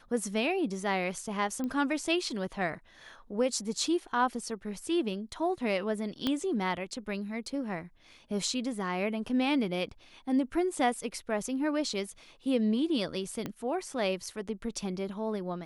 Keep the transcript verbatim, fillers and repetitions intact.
was very desirous to have some conversation with her, which the chief officer perceiving told her it was an easy matter to bring her to her, if she desired and commanded it, and the princess expressing her wishes, he immediately sent four slaves for the pretended holy woman.